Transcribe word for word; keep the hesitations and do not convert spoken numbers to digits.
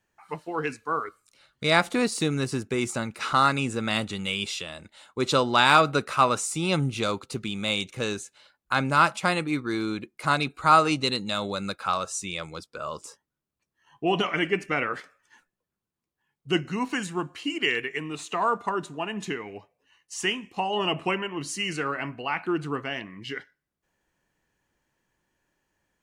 before his birth. We have to assume this is based on Connie's imagination, which allowed the Colosseum joke to be made, because I'm not trying to be rude. Connie probably didn't know when the Colosseum was built. Well, no, and it gets better. The goof is repeated in the Star Parts one and two, Saint Paul, An Appointment with Caesar, and Blackguard's Revenge.